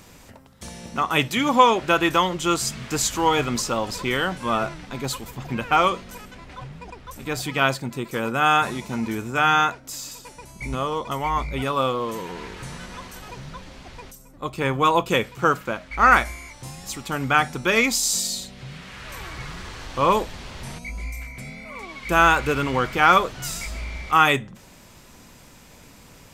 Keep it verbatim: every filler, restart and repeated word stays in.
Now, I do hope that they don't just destroy themselves here, but I guess we'll find out. I guess you guys can take care of that. You can do that. No, I want a yellow. Okay, well, okay, perfect. Alright, let's return back to base. Oh. That didn't work out. I